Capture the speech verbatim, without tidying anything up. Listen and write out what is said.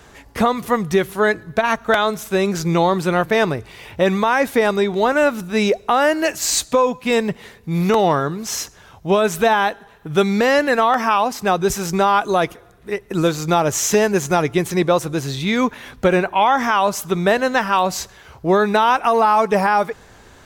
come from different backgrounds, things, norms in our family. In my family, one of the unspoken norms was that the men in our house, now this is not like, this is not a sin, this is not against anybody else, if this is you, but in our house, the men in the house were not allowed to have